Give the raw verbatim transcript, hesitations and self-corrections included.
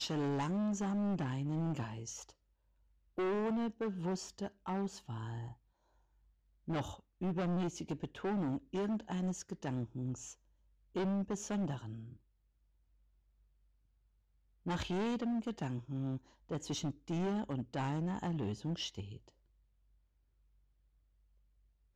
langsam deinen Geist, ohne bewusste Auswahl, noch übermäßige Betonung irgendeines Gedankens im Besonderen. Nach jedem Gedanken, der zwischen dir und deiner Erlösung steht.